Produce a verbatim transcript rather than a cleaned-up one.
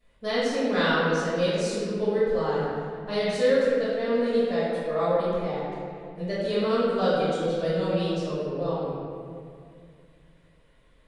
Glancing round as I made a suitable reply, I observed that the family effects were already packed, and that the amount of luggage was by no means overwhelming.